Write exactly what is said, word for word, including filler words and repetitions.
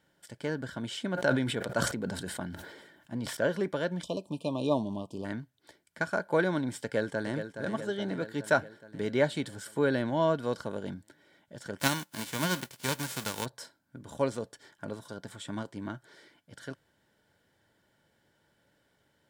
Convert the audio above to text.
מסתכלת ב-חמישים הטאבים שפתחתי בדפדפן. אני אצטרך להיפרד מחלק מכם היום, אמרתי להם. ככה כל יום אני מסתכלת עליהם, והם מחזירים לי בקריצה, בידיעה שהתווספו אליהם עוד ועוד חברים. את חלקם אני שומרת בתיקיות מסודרות, ובכל זאת, אני לא זוכרת איפה שמרתי מה, את חלקם...